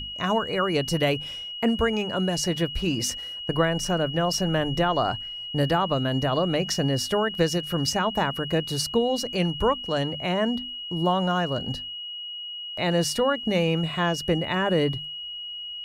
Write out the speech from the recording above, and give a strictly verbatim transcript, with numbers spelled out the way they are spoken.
our area today and bringing a message of peace. The grandson of Nelson Mandela, Ndaba Mandela, makes an historic visit from South Africa to schools in Brooklyn and Long Island. An historic name has been added